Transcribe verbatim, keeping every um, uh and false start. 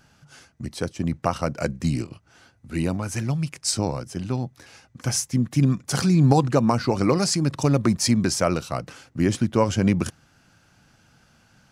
מצד שני פחד אדיר. והיא אמרה, זה לא מקצוע, זה לא... צריך ללמוד גם משהו אחר, לא לשים את כל הביצים בסל אחד. ויש לי תואר שני...